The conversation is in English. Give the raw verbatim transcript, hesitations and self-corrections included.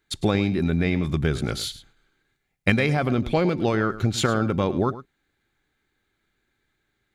explained in the name of the business. And they have an employment lawyer concerned about work